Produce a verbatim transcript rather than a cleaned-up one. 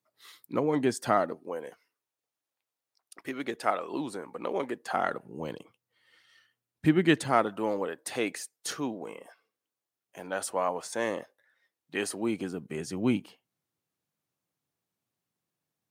No one gets tired of winning. People get tired of losing, but no one gets tired of winning. People get tired of doing what it takes to win. And that's why I was saying this week is a busy week.